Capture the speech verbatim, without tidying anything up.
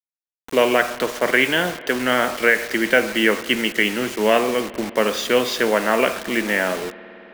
La lactoferrina té una reactivitat bioquímica inusual en comparació al seu anàleg lineal.